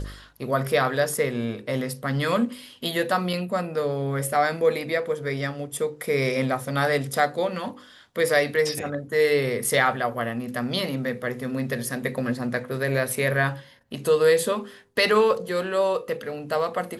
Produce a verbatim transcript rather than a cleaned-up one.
igual que hablas el, el español. Y yo también cuando estaba en Bolivia, pues veía mucho que en la zona del Chaco, ¿no? Pues ahí Sí, precisamente se habla guaraní también y me pareció muy interesante como en Santa Cruz de la Sierra y todo eso. Pero yo lo te preguntaba particularmente